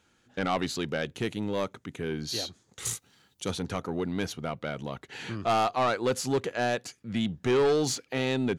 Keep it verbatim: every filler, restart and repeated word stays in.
And obviously bad kicking luck because yeah. pff, Justin Tucker wouldn't miss without bad luck. Mm. Uh, all right, let's look at the Bills and the